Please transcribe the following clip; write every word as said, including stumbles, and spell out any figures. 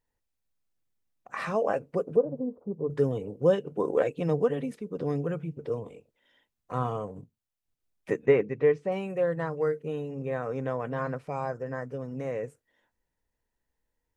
How like what what are these people doing? What, what like you know what are these people doing? What are people doing? Um, th- they they're saying they're not working, you know, you know, a nine to five. They're not doing this.